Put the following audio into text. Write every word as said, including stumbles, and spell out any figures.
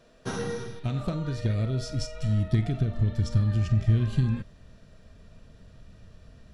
Anfang des Jahres ist die Decke der protestantischen Kirche